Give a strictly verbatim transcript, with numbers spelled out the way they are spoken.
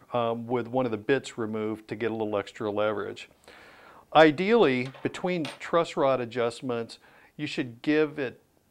um, with one of the bits removed to get a little extra leverage. Ideally, between truss rod adjustments, you should give it